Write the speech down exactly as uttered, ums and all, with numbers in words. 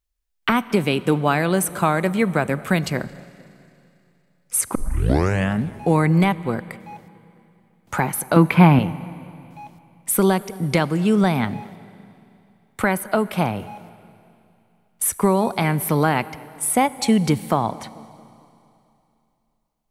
Activate the wireless card of your Brother printer. Screen or network. Press OK. Select W LAN. Press OK. Scroll and select Set to Default.